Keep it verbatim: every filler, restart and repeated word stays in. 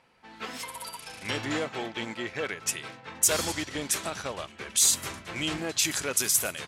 Media Holding-i Hereti წარმოგვიდგენთ ახალ ამბებს. ნინა ჩიხრაძესთან